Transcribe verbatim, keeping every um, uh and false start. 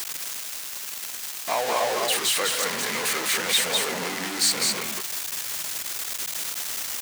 I'll always respect them, you know, for the franchise, for the movies, and